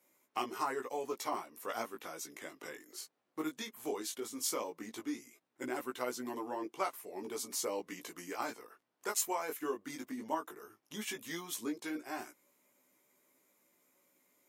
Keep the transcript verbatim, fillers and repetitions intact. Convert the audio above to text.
I'm hired all the time for advertising campaigns. But a deep voice doesn't sell B two B. And advertising on the wrong platform doesn't sell B two B either. That's why if you're a B two B marketer, you should use LinkedIn Ads.